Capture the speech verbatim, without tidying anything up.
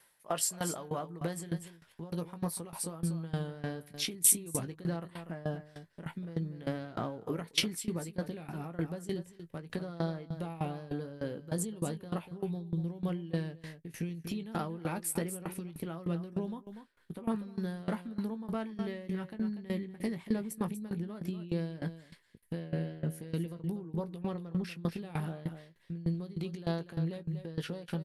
في ارسنال او قبله بازل، وبرضه محمد صلاح سواء في تشيلسي وبعد كده راح راح من او راح تشيلسي وبعد كده طلع اعاره البازل وبعد كده اتباع بازل وبعد كده راح روما ومن روما لفيورنتينا او العكس تقريبا، راح فيورنتينا الاول بعدين روما، وطبعا راح من روما بقى المكان المكان الحلو اللي بيسمع فيه المجد دلوقتي في ليفربول. وبرضه عمر مرموش لما طلع من وادي دجله كان لعب شويه، كان